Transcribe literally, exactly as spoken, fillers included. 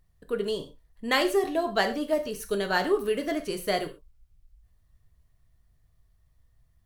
కుడిని నైజర్లో బందీగా తీసుకున్నవారు విడుదల చేశారు.